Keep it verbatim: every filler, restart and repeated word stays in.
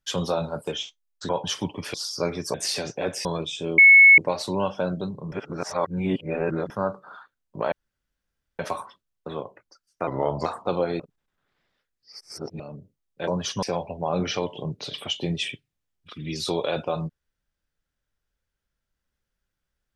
schon sagen, hat der überhaupt nicht gut gefühlt. Das sage ich jetzt, als ich als Ärzte, weil ich äh, Barcelona-Fan bin und wir gesagt haben, nie gelaufen hat, weil einfach, also da war Sache dabei, ja, er hat auch nicht nur auch nochmal angeschaut und ich verstehe nicht, wieso er dann